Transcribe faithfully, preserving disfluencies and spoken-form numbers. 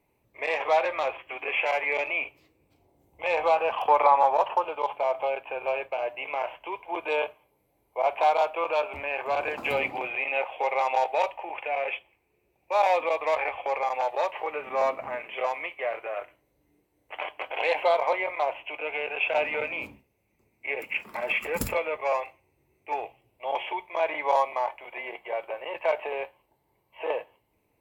محور مسدود شریانی. محور خرم‌آباد خود دختر تا اطلاع بعدی مسدود بوده و تردد از محور جایگزین خرم‌آباد کوهتشت و آزادراه خرم‌آباد فلزال انجام می‌گردد. محورهای مسدود غیر شریانی: یک اشکر طالقان، دو نوسود مریوان محدوده یک گردنه تته، سه